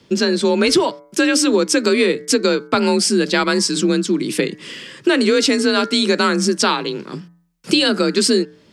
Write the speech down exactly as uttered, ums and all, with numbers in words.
证说没错，这就是我这个月这个办公室的加班时数跟助理费，那你就会牵涉到第一个当然是诈领嘛，第二个就是